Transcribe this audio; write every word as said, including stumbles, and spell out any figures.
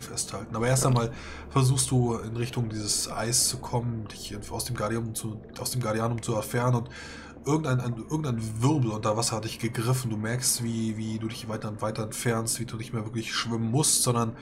festhalten. Aber erst einmal versuchst du in Richtung dieses Eis zu kommen, dich aus dem Guardianum zu, aus dem Guardianum zu entfernen und irgendein, ein, irgendein Wirbel unter Wasser hat dich gegriffen. Du merkst, wie, wie du dich weiter und weiter entfernst, wie du nicht mehr wirklich schwimmen musst, sondern